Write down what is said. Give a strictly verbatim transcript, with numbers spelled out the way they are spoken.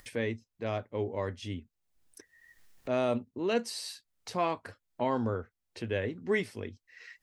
faith dot org. Um, let's talk armor today, briefly.